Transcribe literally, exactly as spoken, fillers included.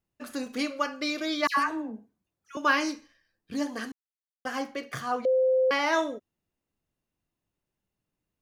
หนังสือพิมพ์วันนี้หรือยัง รู้ไหม เรื่องนั้น กลายเป็นข่าว แล้ว